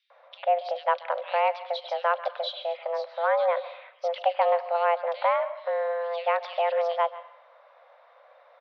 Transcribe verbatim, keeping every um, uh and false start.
якісь там проекти чи запити, чи фінансування, наскільки вони впливають на те, як ці організації